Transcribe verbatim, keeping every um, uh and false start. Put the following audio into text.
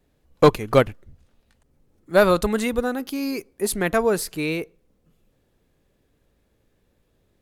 Okay got it. वैभव तो मुझे ये बताना कि इस मेटावर्स के